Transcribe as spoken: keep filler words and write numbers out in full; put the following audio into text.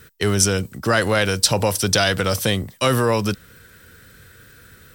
it was a great way to top off the day. But I think overall the